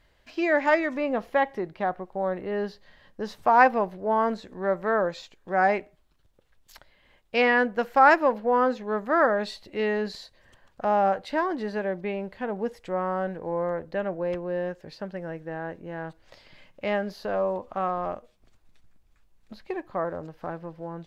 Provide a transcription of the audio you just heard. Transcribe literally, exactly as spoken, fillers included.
Here, how you're being affected, Capricorn, is this Five of Wands reversed, right? And the Five of Wands reversed is uh, challenges that are being kind of withdrawn or done away with or something like that, yeah. And so, uh, let's get a card on the Five of Wands